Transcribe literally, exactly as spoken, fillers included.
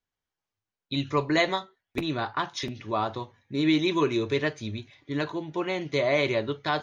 Il problema veniva accentuato nei velivoli operativi nella componente aerea dotata